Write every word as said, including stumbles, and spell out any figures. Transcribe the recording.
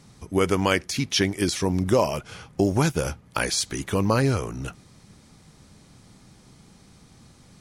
whether my teaching is from God or whether I speak on my own.